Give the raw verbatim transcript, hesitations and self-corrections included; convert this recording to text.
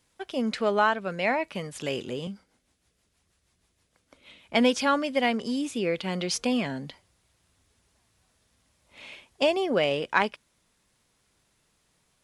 talking to a lot of Americans lately, and they tell me that I'm easier to understand. Anyway, I